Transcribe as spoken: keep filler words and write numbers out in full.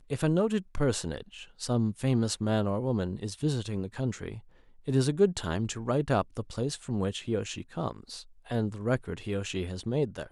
If a noted personage, some famous man or woman, is visiting the country, it is a good time to write up the place from which he or she comes, and the record he or she has made there.